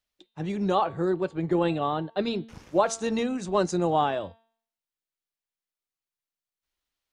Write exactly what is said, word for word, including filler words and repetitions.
Have you not heard what's been going on? I mean, watch the news once in a while.